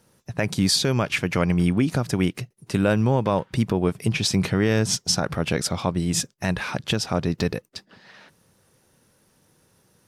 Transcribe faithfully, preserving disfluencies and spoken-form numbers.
Thank you so much for joining me week after week to learn more about people with interesting careers, side projects or hobbies, and just how they did it.